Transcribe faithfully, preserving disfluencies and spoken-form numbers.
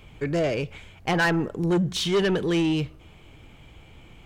day, and I'm legitimately